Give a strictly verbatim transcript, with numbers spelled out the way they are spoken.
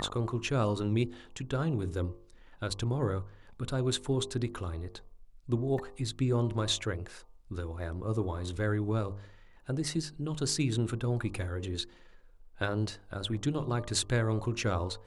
ask Uncle Charles and me to dine with them, as tomorrow, but I was forced to decline it. The walk is beyond my strength, though I am otherwise very well, and this is not a season for donkey carriages, and, as we do not like to spare Uncle Charles,